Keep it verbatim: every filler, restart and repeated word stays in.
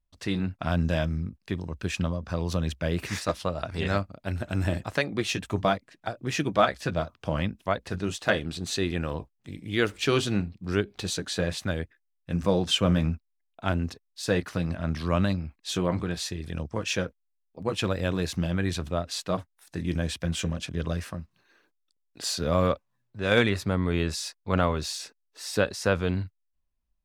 and um, people were pushing him up hills on his bike and stuff like that, you yeah. know. And and uh, I think we should go back. Uh, we should go back to that point, back to those times, and say, you know, your chosen route to success now involves swimming and cycling and running. So I'm going to say, you know, what's your what's your like earliest memories of that stuff that you now spend so much of your life on? So the earliest memory is when I was seven.